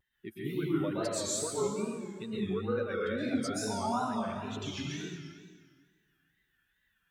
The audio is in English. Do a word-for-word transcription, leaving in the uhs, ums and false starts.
If you would like to support me in the work that I do as an online English teacher,